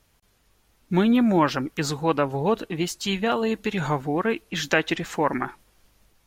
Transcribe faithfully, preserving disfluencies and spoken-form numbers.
Мы не можем из года в год вести вялые переговоры и ждать реформы.